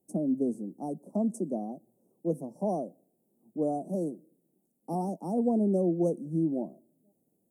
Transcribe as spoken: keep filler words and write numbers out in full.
term vision. I come to God with a heart where, hey, I, I want to know what you want.